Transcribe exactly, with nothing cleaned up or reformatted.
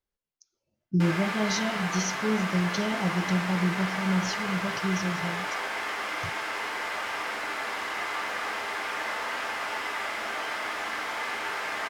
Le voyageur dispose d'un quai avec un panneau d'information avec les horaires.